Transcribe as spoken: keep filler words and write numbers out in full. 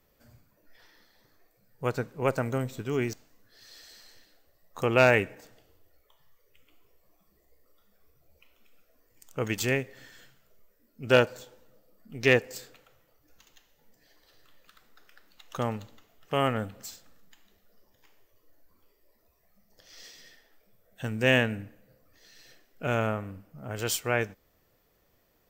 what, what I'm going to do is collide obj dot get component, and then um, I just write